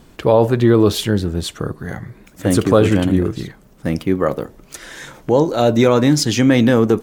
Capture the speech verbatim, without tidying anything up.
To all the dear listeners of this program, Thank it's a pleasure to be with you. Thank you, brother. Well, uh, dear audience, as you may know, the